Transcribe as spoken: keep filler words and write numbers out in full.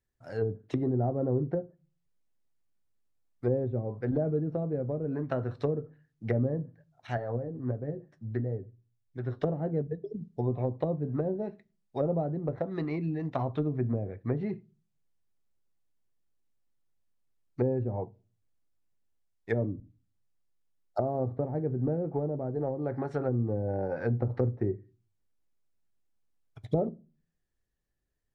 أه، تيجي نلعب انا وانت. ماشي يا حب، اللعبة دي طبعا عبارة اللي انت هتختار جماد، حيوان، نبات، بلاد. بتختار حاجة بينهم وبتحطها في دماغك، وانا بعدين بخمن ايه اللي انت حطيته في دماغك. ماشي. ماشي يا حب. يلا. اه، اختار حاجة في دماغك وانا بعدين اقول لك مثلا آه انت اخترت ايه. اخترت.